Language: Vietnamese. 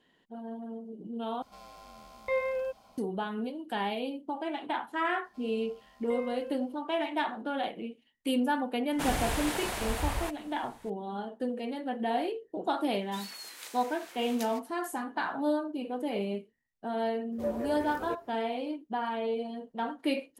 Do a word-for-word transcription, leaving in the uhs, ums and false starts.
Ờ, nó chủ bằng những cái phong cách lãnh đạo khác, thì đối với từng phong cách lãnh đạo bọn tôi lại tìm ra một cái nhân vật và phân tích cái phong cách lãnh đạo của từng cái nhân vật đấy. Cũng có thể là có các cái nhóm khác sáng tạo hơn thì có thể ờ, đưa ra các cái bài đóng kịch